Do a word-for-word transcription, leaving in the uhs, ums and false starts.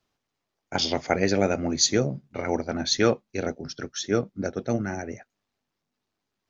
Es refereix a la demolició, reordenació i reconstrucció de tota una àrea.